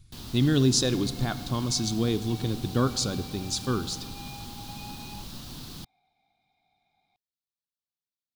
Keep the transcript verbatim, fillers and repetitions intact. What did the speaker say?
They merely said it was Pap Thomas's way of looking at the dark side of things first.